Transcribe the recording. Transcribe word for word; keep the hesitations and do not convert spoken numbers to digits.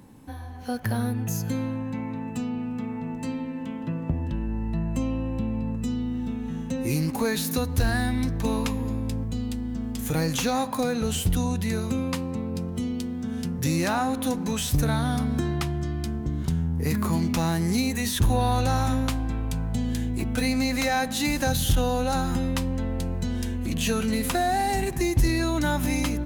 Vacanza. In questo tempo, fra il gioco e lo studio, di autobus, tram e compagni di scuola, i primi viaggi da sola, i giorni verdi di una vita